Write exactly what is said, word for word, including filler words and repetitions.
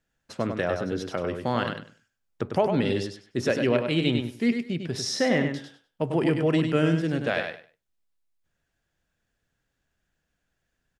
one thousand is totally fine. The problem is, is that you are eating fifty percent of what your body burns in a day.